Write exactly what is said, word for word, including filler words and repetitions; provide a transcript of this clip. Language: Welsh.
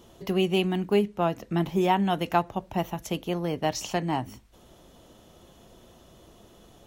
Dwi ddim yn gwybod, mae'n rhy anodd i gael popeth at ei gilydd ers llynedd.